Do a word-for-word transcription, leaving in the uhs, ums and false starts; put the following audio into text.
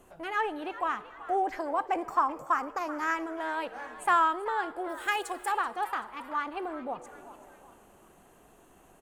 งั้นเอาอย่างนี้ดีกว่ากูถือว่าเป็นของขวัญแต่งงานมึงเลยสองหมื่นกูให้ชุดเจ้าบ่าวเจ้าสาวแอดวานซ์ให้มึงบวก